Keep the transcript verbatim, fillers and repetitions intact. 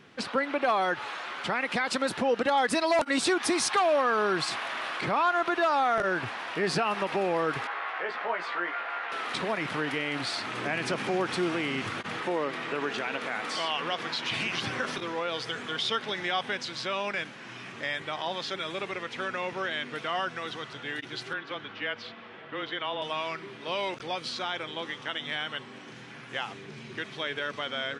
Spring Bedard trying to catch him as Poole. Bedard's in alone. He shoots. He scores. Connor Bedard is on the board. His point streak. twenty-three games, and it's a four two lead for the Regina Pats. Oh, rough exchange there for the Royals. They're, they're circling the offensive zone, and and uh, all of a sudden a little bit of a turnover, and Bedard knows what to do. He just turns on the Jets, goes in all alone, low glove side on Logan Cunningham, and yeah, good play there by the